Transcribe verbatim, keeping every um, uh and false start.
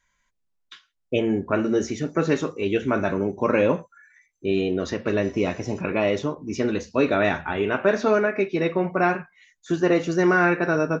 En, cuando nos hizo el proceso, ellos mandaron un correo, eh, no sé, pues la entidad que se encarga de eso, diciéndoles, oiga, vea, hay una persona que quiere comprar sus derechos de marca, ta, ta, ta,